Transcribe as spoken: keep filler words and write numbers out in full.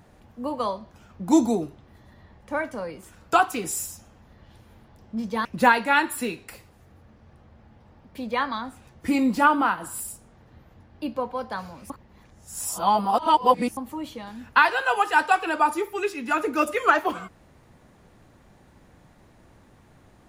Google. Google. Tortoise. Tortoise. Gigant- Gigantic. Pyjamas. Pyjamas. Hippopotamus. Some Confucian. I don't know what you're talking about, you foolish idiotic goat. Give me my phone.